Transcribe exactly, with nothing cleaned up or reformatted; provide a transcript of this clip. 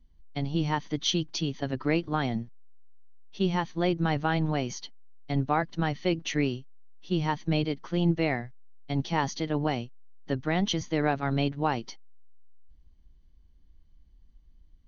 and he hath the cheek teeth of a great lion. He hath laid my vine waste, and barked my fig tree, he hath made it clean bare, and cast it away, the branches thereof are made white.